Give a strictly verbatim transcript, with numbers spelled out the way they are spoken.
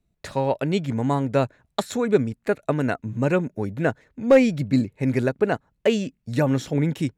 ꯊꯥ ꯑꯅꯤꯒꯤ ꯃꯃꯥꯡꯗ ꯑꯁꯣꯏꯕ ꯃꯤꯇꯔ ꯑꯃꯅ ꯃꯔꯝ ꯑꯣꯏꯗꯨꯅ ꯃꯩꯒꯤ ꯕꯤꯜ ꯍꯦꯟꯒꯠꯂꯛꯄꯅ ꯑꯩ ꯌꯥꯝꯅ ꯁꯥꯎꯅꯤꯡꯈꯤ꯫